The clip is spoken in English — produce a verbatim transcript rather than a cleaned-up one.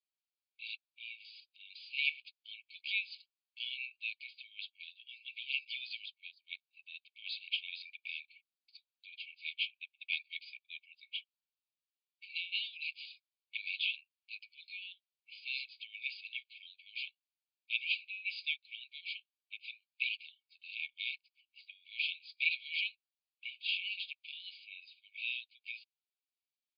It is uh, saved on cookies on the customer's world, on, on the end user's world, right? The, the, the person actually using the bank to do a transaction, the, the bank who accepted the transaction. And now let's imagine that Google decides to release a new Chrome version. And on this new Chrome version, it's in beta today, right? It's the version, it's beta version. They change the policies for how cookies